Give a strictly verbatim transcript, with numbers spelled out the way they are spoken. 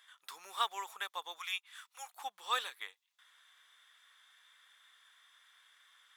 ধুমুহা বৰষুণে পাব বুলি মোৰ খুব ভয় লাগে।